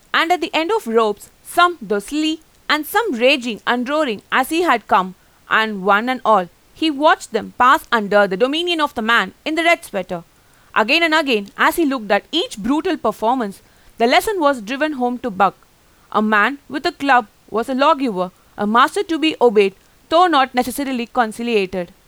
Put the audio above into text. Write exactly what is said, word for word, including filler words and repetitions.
And at the end of ropes, some docilely and some raging and roaring as he had come, and one and all, he watched them pass under the dominion of the man in the red sweater. Again and again, as he looked at each brutal performance, the lesson was driven home to Buck. A man with a club was a lawgiver, a master to be obeyed, though not necessarily conciliated.